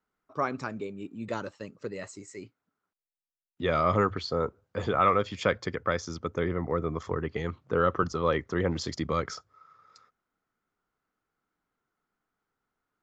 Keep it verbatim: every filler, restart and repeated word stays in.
primetime game you, you got to think for the S E C. Yeah, one hundred percent. I don't know if you checked ticket prices, but they're even more than the Florida game. They're upwards of like three hundred sixty bucks.